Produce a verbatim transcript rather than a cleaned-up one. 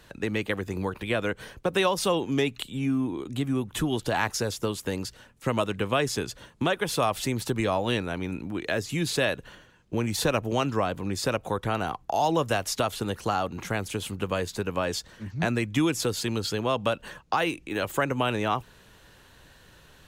They make everything work together, but they also make you give you tools to access those things from other devices. Microsoft seems to be all in. I mean, we, as you said, when you set up OneDrive, when you set up Cortana, all of that stuff's in the cloud and transfers from device to device, mm-hmm. and they do it so seamlessly well. But I, you know, a friend of mine in the office